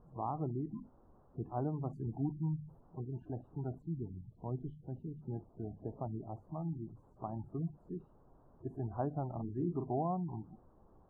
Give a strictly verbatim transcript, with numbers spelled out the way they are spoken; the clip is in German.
wahre Leben mit allem, was im Guten und im Schlechten dazugehört. Heute spreche ich mit äh, Stefanie Assmann, sie ist zweiundfünfzig, ist in Haltern am See geboren und